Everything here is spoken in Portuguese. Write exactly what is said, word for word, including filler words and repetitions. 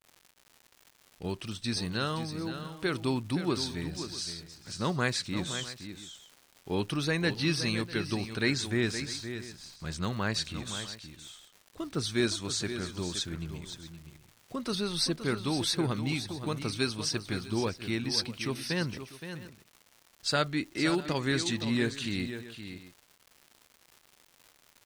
Outros dizem, não, eu perdoo duas vezes, mas não mais que isso. Outros ainda dizem, eu perdoo três vezes, mas não mais que isso. Quantas vezes você perdoa o seu inimigo? Quantas vezes você perdoa o seu amigo? Quantas vezes você perdoa aqueles que te ofendem? Sabe, eu talvez diria que